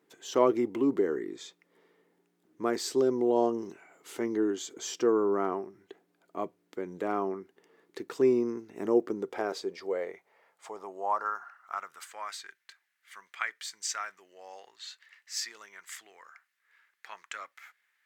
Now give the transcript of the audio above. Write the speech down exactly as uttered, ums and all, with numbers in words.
soggy blueberries. My slim, long fingers stir around, up and down, to clean and open the passageway for the water out of the faucet, from pipes inside the walls, ceiling and floor, pumped up